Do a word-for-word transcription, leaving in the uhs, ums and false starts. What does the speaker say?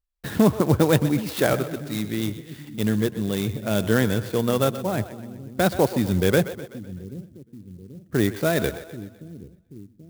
When we shout at the T V intermittently uh, during this, you'll know that's why. Basketball season, baby. Pretty excited.